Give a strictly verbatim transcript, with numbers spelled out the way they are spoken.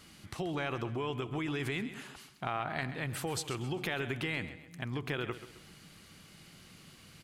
pulled out of the world that we live in uh, and, and forced to look at it again and look at it